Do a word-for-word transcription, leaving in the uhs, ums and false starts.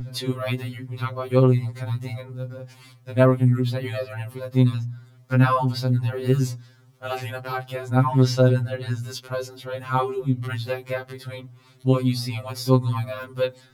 to right that you can talk about Yoli and kind of thing, and the, the, the networking groups that you guys are in for Latinas. But now all of a sudden there is a Latina podcast. Now all of a sudden there is this presence, right? How do we bridge that gap between what you see and what's still going on? But